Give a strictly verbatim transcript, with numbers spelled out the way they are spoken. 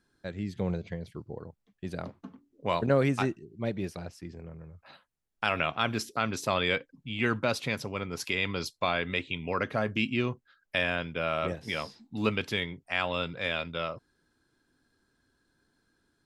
that he's going to the transfer portal. He's out. Well, or no, he's I, it might be his last season. I don't know. I don't know. I'm just I'm just telling you, your best chance of winning this game is by making Mordecai beat you and uh, yes. you know, limiting Allen and uh,